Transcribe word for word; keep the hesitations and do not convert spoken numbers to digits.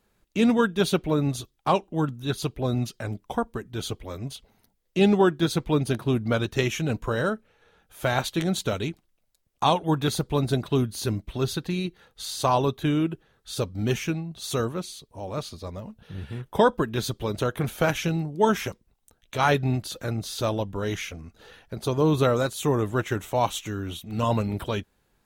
inward disciplines, outward disciplines, and corporate disciplines. Inward disciplines include meditation and prayer, fasting and study. Outward disciplines include simplicity, solitude, submission, service. All S's on that one. Mm-hmm. Corporate disciplines are confession, worship, guidance, and celebration. And so those are, that's sort of Richard Foster's nomenclature.